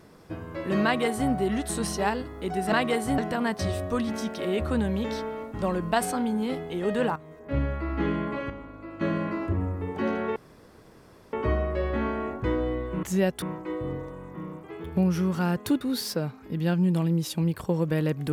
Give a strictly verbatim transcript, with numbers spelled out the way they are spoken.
le magazine des luttes sociales et des magazines alternatifs politiques et économiques dans le bassin minier et au-delà. Et à tout. Bonjour à tous et bienvenue dans l'émission Micro Rebelle Hebdo.